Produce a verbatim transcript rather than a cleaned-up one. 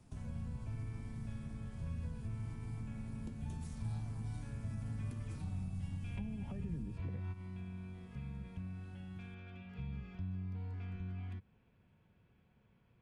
入れるんですね。